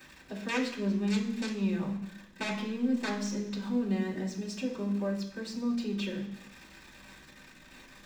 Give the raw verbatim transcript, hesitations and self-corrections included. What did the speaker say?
The first was Wayne from Yale, who came with us into Honan as Mister Goforth's personal teacher.